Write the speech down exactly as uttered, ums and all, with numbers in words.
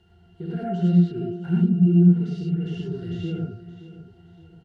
Y otra cosa es que hay un tiempo que siempre es sucesión.